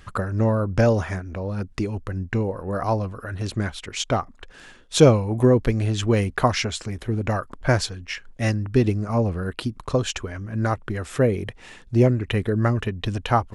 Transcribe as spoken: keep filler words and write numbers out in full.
nor bell handle at the open door where Oliver and his master stopped. So, groping his way cautiously through the dark passage, and bidding Oliver keep close to him and not be afraid, the undertaker mounted to the top